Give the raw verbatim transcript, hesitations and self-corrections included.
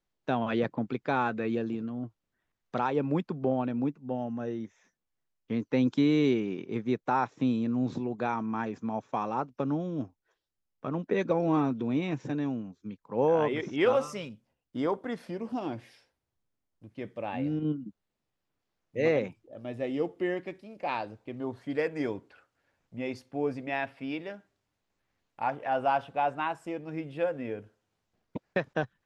Então, aí é complicado, aí ali no praia é muito bom, né? Muito bom, mas a gente tem que evitar, assim, ir nos lugares mais mal falados para não, para não pegar uma doença, né? Uns Ah, eu, micróbios, eu, tá? assim, eu prefiro rancho do que praia. Hum, Mas, é. mas aí eu perco aqui em casa, porque meu filho é neutro. Minha esposa e minha filha, a- elas acham que elas nasceram no Rio de Janeiro.